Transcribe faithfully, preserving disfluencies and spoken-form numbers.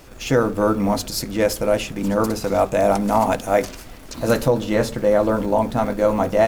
Sheriff Burden wants to suggest that I should be nervous about that. I'm not. I, as I told you yesterday, I learned a long time ago my dad